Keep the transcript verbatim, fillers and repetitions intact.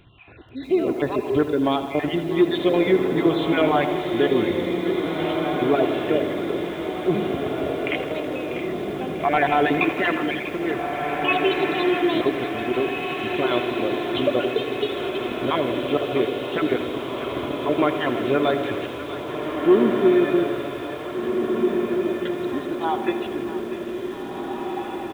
Okay, ripping my, and you, you, so you, you will smell like baby. Like sex. All right, Holly, you cameraman, come here. Nope, you clown too much. You like, no, drop here, come here. On my camera, just like this. Bruce is, this is our picture.